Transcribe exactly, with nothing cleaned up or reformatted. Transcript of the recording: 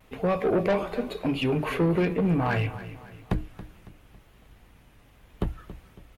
Februar beobachtet und Jungvögel im Mai.